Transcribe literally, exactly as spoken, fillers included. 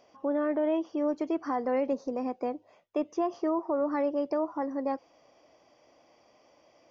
আপোনাৰ দৰে সিও যদি ভালদৰে দেখিলেহেঁতেন, তেতিয়া সিও সৰু শাৰীকেইটাও সলসলীয়াকৈ